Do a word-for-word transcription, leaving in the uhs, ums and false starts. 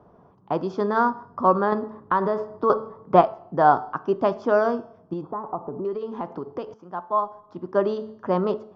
Additional Coleman understood that the architectural design of the building had to take Singapore typically climate